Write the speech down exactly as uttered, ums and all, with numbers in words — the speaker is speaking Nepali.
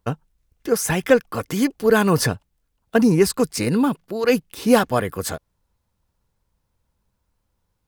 त्यो साइकल कति पुरानो छ अनि यसको चेनमा पुरै खिया परेको छ।